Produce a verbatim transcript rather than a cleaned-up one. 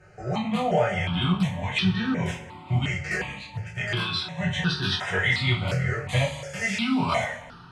We know why you do what you do. We get it because we're just as crazy about your pet as you are.